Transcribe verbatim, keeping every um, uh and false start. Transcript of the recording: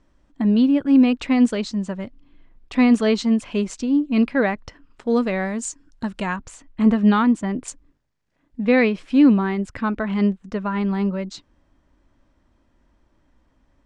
Immediately make translations of it. Translations hasty, incorrect, full of errors, of gaps, and of nonsense. Very few minds comprehend the divine language.